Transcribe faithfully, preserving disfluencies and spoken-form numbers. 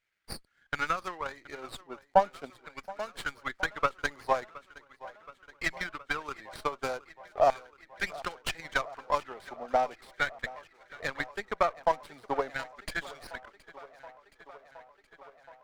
And another way is with functions. And with functions, we think about things like immutability, so that uh, things don't change out from under us and we're not expecting. And we think about functions the way mathematicians think of